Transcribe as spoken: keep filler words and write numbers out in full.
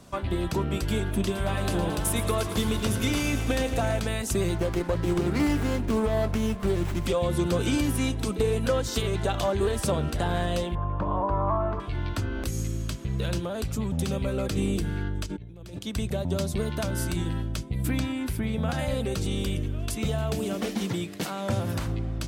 One day go begin to the rise up. See God give me this gift, make I message everybody with reason to run be great. If you also no easy today, no shake, you're always on time. Tell my truth in a melody. Make it bigger, just wait and see. Free, free my energy. See how we are make it big. Ah.